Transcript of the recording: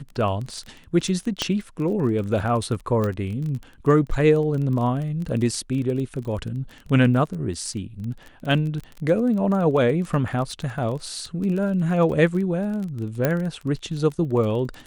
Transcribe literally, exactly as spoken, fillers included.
dance, which is the chief glory of the house of Coradine, grow pale in the mind, and is speedily forgotten, when another is seen, and, going on our way from house to house, we learn how everywhere the various riches of the world